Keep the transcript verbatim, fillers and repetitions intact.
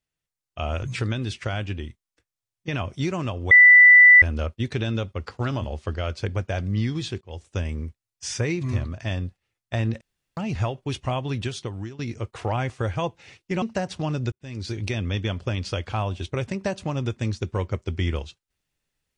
uh, tremendous tragedy. You know, you don't know where you end up. You could end up a criminal, for God's sake, but that musical thing saved mm. him. And, and my help was probably just a really a cry for help. You know, that's one of the things, again, maybe I'm playing psychologist, but I think that's one of the things that broke up the Beatles.